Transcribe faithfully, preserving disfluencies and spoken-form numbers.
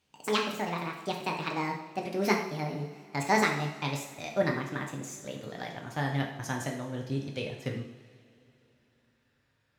Så jeg kan forstå det i hvert fald, de har fortalt, at det har været den producer, de havde, havde skrevet sammen med, er vist øh, under Max Martins label eller et eller andet. Og så havde han hørt, og så har han sendt nogle melodiidéer til dem.